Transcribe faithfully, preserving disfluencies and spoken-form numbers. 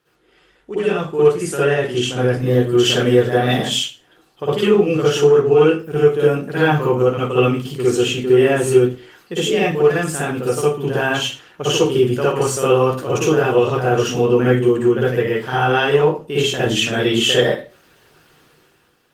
Ugyanakkor tiszta lelkiismeret nélkül sem érdemes. Ha kilógunk a sorból, rögtön ránk aggatnak valami kiközösítő jelzőt, és ilyenkor nem számít a szaktudás, a sok évi tapasztalat, a csodával határos módon meggyógyult betegek hálája és elismerése.